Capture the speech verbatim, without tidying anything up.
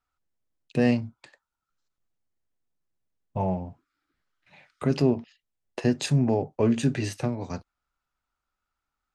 땡. 어. 그래도 대충 뭐 얼추 비슷한 것 같아.